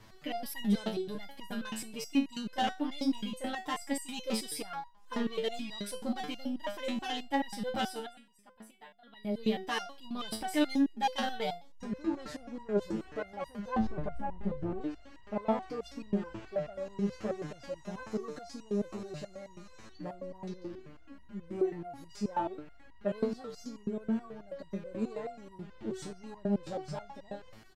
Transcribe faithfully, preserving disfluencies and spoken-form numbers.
Creu Sant Jordi Dorat, que és el màxim distintiu que reconeix mèrits en la tasca cívica i social. El Bé de Bell-lloc s'ha convertit en un referent per a la integració de persones amb discapacitat del Vallès Oriental i molt especialment de Cardedeu. Sentim més orgullosos per la feina que fan tots dos, per l'autoestima que podem representar, per el que sigui el reconeixement del món ben oficial. Per ells els dona una categoria i ho seguiuen uns als altres